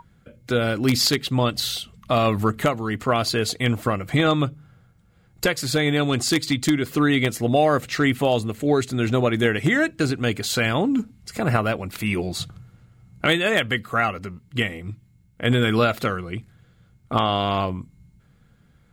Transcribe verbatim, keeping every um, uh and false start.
Uh, at least six months of recovery process in front of him. Texas A and M wins sixty-two to three against Lamar. If a tree falls in the forest and there's nobody there to hear it, does it make a sound? It's kind of how that one feels. I mean, they had a big crowd at the game, and then they left early. Um,